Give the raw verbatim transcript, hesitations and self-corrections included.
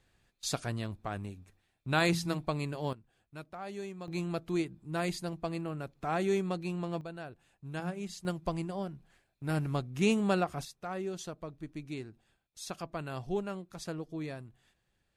sa kanyang panig. Nais ng Panginoon na tayo'y maging matuwid. Nais ng Panginoon na tayo'y maging mga banal. Nais ng Panginoon na maging malakas tayo sa pagpipigil sa kapanahonang kasalukuyan